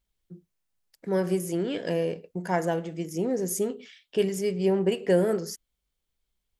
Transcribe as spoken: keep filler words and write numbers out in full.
uma vizinha, é, um casal de vizinhos, assim, que eles viviam brigando,